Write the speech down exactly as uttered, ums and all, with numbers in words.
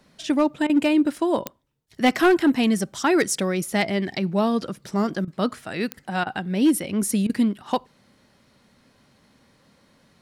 a role-playing game before. Their current campaign is a pirate story set in a world of plant and bug folk. Uh, amazing. So you can hop